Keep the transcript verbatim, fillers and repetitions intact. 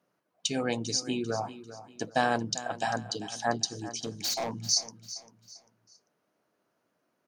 During this era, the band abandoned fantasy-themed songs.